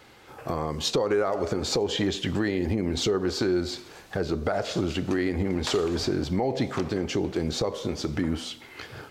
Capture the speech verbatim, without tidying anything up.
Um, started out with an associate's degree in human services, has a bachelor's degree in human services, multi-credentialed in substance abuse.